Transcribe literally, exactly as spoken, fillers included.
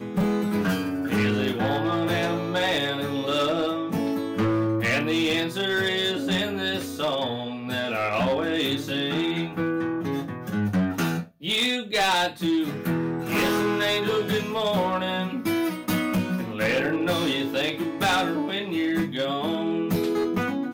Is a woman and a man in love? And the answer is in this song that I always sing. You got to kiss an angel good morning, let her know you think about her when you're gone.